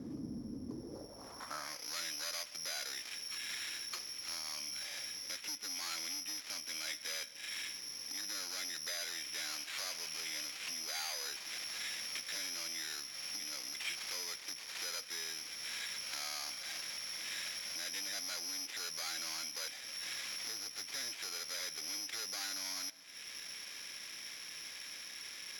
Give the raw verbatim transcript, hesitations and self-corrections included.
uh, running right off the batteries. Um, but keep in mind, when you do something like that, you're going to run your batteries down probably in a few hours, depending on your, you know, what your solar setup is. Uh, and I didn't have my wind turbine on, but there's a potential that if I had the wind turbine on,